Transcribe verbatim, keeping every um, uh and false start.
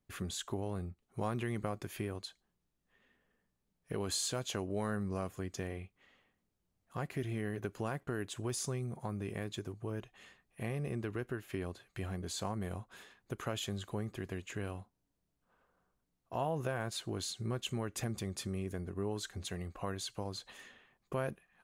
from school and wandering about the fields. It was such a warm, lovely day. I could hear the blackbirds whistling on the edge of the wood, and in the river field behind the sawmill, the Prussians going through their drill. All that was much more tempting to me than the rules concerning participles, but